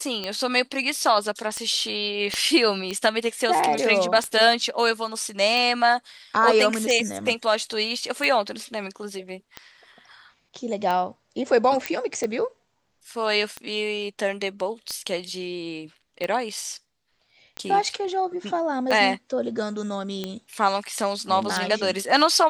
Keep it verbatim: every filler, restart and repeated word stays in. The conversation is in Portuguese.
Sim, eu sou meio preguiçosa pra assistir filmes. Também tem que ser os que me prendem Sério? bastante. Ou eu vou no cinema, ou Ai, eu tem que amo ir no ser esses que cinema. tem plot twist. Eu fui ontem no cinema, inclusive. Que legal. E foi bom o filme que você viu? Foi, eu vi Thunderbolts, que é de heróis. Eu Que acho que eu já ouvi falar, mas não é, tô ligando o nome falam que são os na novos imagem. Vingadores. Eu não sou